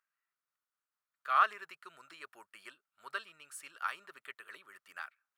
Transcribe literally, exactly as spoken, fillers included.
காலிறுதிக்கு முந்தைய போட்டியில் முதல் இன்னிங்ஸில் ஐந்து விக்கெட்டுகளை வீழ்த்தினார்.